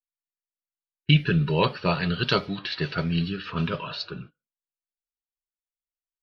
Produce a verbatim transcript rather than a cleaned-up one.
Ypenburg war ein Rittergut der Familie von der Osten.